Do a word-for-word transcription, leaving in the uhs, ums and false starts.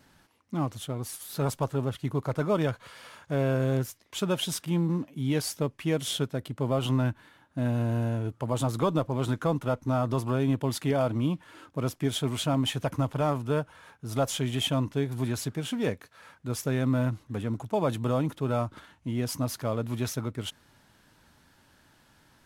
No to trzeba rozpatrywać w kilku kategoriach. Przede wszystkim jest to pierwszy taki poważny E, poważna zgoda, poważny kontrakt na dozbrojenie polskiej armii. Po raz pierwszy ruszamy się tak naprawdę z lat sześćdziesiątych w dwudziesty pierwszy wiek. Dostajemy, będziemy kupować broń, która jest na skalę dwudziestego pierwszego